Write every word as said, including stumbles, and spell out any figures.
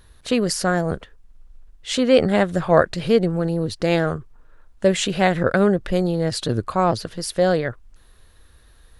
She was silent. She didn't have the heart to hit him when he was down, though she had her own opinion as to the cause of his failure.